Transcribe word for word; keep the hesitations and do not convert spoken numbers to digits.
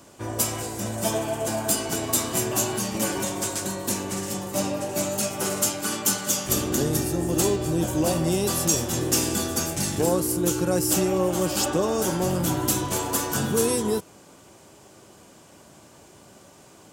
Планете после красивого шторма вынес